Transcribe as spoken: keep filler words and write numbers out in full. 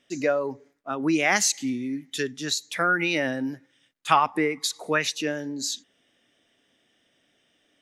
ago, uh, we asked you to just turn in topics, questions,